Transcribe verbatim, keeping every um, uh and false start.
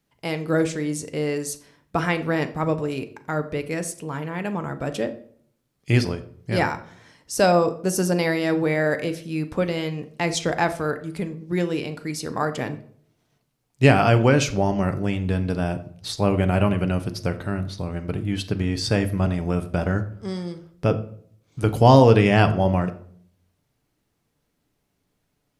And groceries is, behind rent, probably our biggest line item on our budget. Easily. Yeah. yeah. So this is an area where if you put in extra effort, you can really increase your margin. Yeah, I wish Walmart leaned into that slogan. I don't even know if it's their current slogan, but it used to be save money, live better. Mm. But the quality at Walmart